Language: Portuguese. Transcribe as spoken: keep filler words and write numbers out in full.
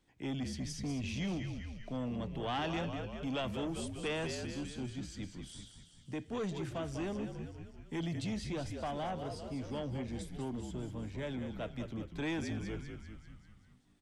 Ele se cingiu com uma toalha e lavou os pés dos seus discípulos. Depois de fazê-lo, ele disse as palavras que João registrou no seu Evangelho, no capítulo treze, no versículo